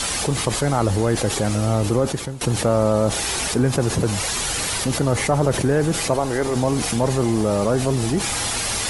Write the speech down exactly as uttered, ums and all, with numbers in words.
كنت حرفيا على هوايتك. يعني انا دلوقتي فهمت انت اللي انت بتحبه. ممكن ارشح لك لعبه طبعا غير مارفل رايفلز دي،